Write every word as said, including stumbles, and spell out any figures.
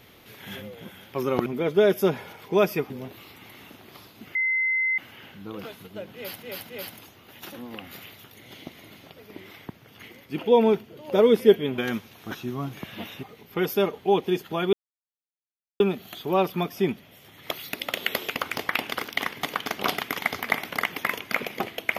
Поздравляю. Награждается в классе. Давай. Дипломы второй степени даем. Спасибо. ФСР О три с половиной. Шварц Максим.